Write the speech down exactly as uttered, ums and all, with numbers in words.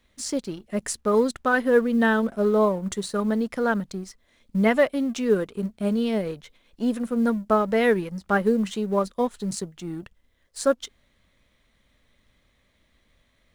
city, exposed by her renown alone to so many calamities, never endured in any age, even from the barbarians by whom she was often subdued, such